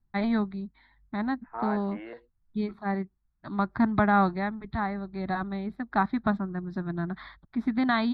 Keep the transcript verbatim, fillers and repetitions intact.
आई होगी, है ना? हाँ तो जी। ये सारे मक्खन बड़ा हो गया, मिठाई वगैरह में, ये सब काफी पसंद है मुझे बनाना। तो किसी दिन आइए,